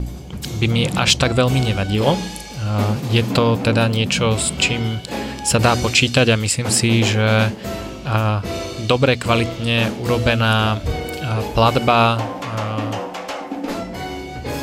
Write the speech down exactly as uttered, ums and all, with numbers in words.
by mi až tak veľmi nevadilo. Je to teda niečo, s čím sa dá počítať a myslím si, že dobre kvalitne urobená platba